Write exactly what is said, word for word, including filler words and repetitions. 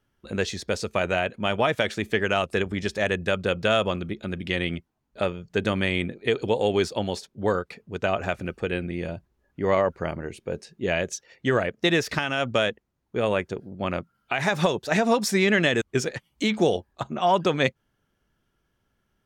unless you specify that. My wife actually figured out that if we just added www on the on the beginning of the domain, it will always almost work without having to put in the uh, U R L parameters. But yeah, it's you're right. It is kind of, but we all like to want to. I have hopes. I have hopes the internet is, is equal on all domains.